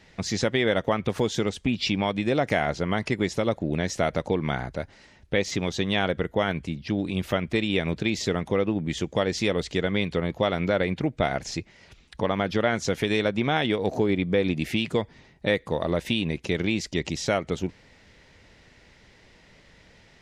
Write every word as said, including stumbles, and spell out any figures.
Non si sapeva era quanto fossero spicci i modi della casa, ma anche questa lacuna è stata colmata. Pessimo segnale per quanti giù in fanteria nutrissero ancora dubbi su quale sia lo schieramento nel quale andare a intrupparsi, con la maggioranza fedele a Di Maio o coi ribelli di Fico. Ecco alla fine che rischia chi salta sul